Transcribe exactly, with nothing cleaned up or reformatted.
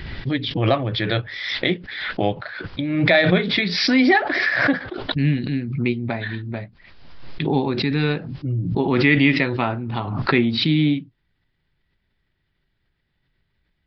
会我让我觉得，哎，我应该会去试一下。嗯嗯，明白明白。我我觉得，嗯，我我觉得你的想法很好，可以去